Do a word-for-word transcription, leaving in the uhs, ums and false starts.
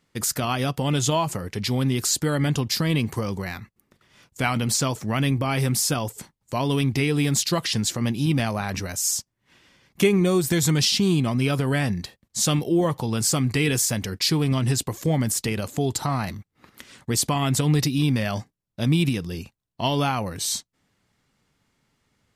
Xsky, up on his offer to join the experimental training program, found himself running by himself, following daily instructions from an email address. King knows there's a machine on the other end, some oracle in some data center chewing on his performance data full-time. Responds only to email, immediately, all hours.